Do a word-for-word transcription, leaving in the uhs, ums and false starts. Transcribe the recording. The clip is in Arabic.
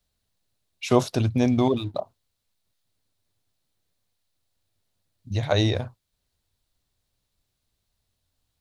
شفت الاتنين دول؟ دي حقيقة.